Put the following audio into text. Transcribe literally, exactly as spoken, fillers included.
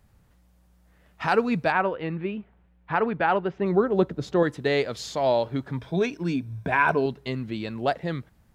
How do we battle envy? How do we battle this thing? We're going to look at the story today of Saul, who completely battled envy and let him